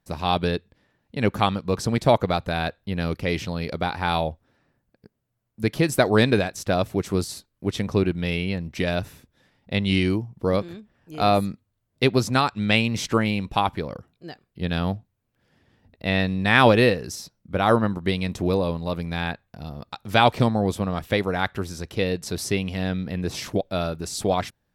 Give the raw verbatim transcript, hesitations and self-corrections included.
The Hobbit, you know, comic books, and we talk about that, you know, occasionally, about how the kids that were into that stuff, which was which included me and Jeff and you, Brooke, mm-hmm. yes. um, it was not mainstream popular. No. You know? And now it is. But I remember being into Willow and loving that. Uh, Val Kilmer was one of my favorite actors as a kid, so seeing him in this, uh, this swash